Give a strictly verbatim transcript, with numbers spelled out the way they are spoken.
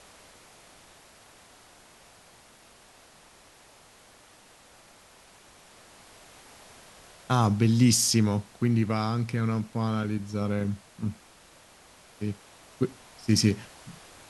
Ah, bellissimo. Quindi va anche un po' a analizzare. Mm, sì. Que- sì, sì.